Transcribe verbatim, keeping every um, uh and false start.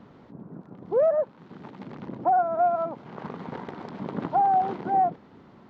Woo! Oh! Oh, crap!